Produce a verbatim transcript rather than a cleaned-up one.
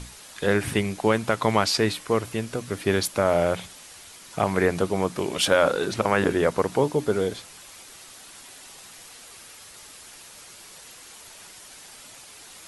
El cincuenta coma seis por ciento prefiere estar hambriento como tú. O sea, es la mayoría por poco, pero es.